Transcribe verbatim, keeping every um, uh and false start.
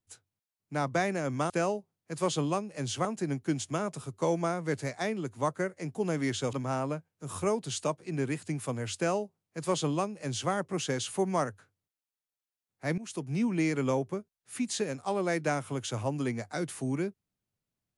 Na bijna een maand, tel, het was een lang en zwaand in een kunstmatige coma, werd hij eindelijk wakker en kon hij weer zelf ademhalen, een grote stap in de richting van herstel. Het was een lang en zwaar proces voor Mark. Hij moest opnieuw leren lopen, fietsen en allerlei dagelijkse handelingen uitvoeren.